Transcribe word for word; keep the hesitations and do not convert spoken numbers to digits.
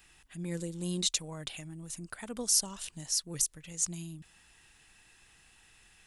I merely leaned toward him and with incredible softness whispered his name.